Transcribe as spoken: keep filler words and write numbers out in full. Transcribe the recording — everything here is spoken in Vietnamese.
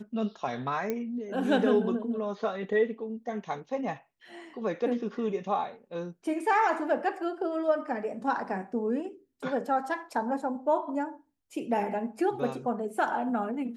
nó thoải mái, đi đâu mà cũng lo sợ như thế thì cũng căng thẳng phết nhỉ. Cũng phải cất khư khư điện thoại. Ừ. Chính xác là chú phải cất khư khư luôn cả điện thoại cả túi, chú phải cho chắc chắn vào trong cốp nhá. Chị để đằng trước và chị Vâng. còn thấy sợ, em nói gì